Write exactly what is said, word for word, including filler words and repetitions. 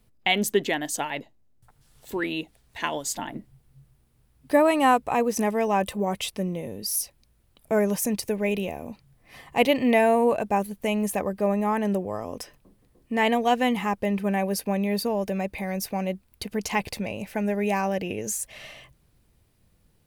ends the genocide. Free Palestine. Growing up, I was never allowed to watch the news or listen to the radio. I didn't know about the things that were going on in the world. nine eleven happened when I was one years old, and my parents wanted to protect me from the realities